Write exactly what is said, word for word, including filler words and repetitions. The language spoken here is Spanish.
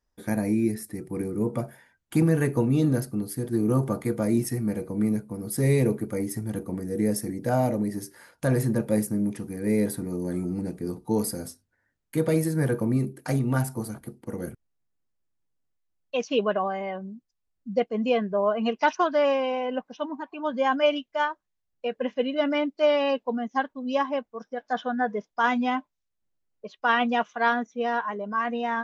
viajar ahí este, por Europa. ¿Qué me recomiendas conocer de Europa? ¿Qué países me recomiendas conocer o qué países me recomendarías evitar? O me dices, tal vez en tal país no hay mucho que ver, solo hay una que dos cosas. ¿Qué países me recomiendas? Hay más cosas que por ver. Eh, sí, bueno, eh, dependiendo. En el caso de los que somos nativos de América, eh, preferiblemente comenzar tu viaje por ciertas zonas de España, España, Francia, Alemania,